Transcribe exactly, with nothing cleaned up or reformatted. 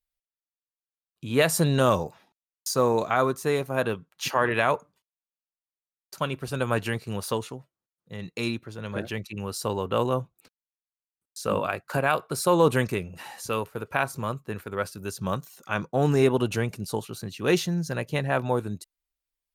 Yes and no. So I would say if I had to chart it out, twenty percent of my drinking was social and eighty percent of my Okay. drinking was solo dolo. So Mm. I cut out the solo drinking. So for the past month and for the rest of this month, I'm only able to drink in social situations and I can't have more than two.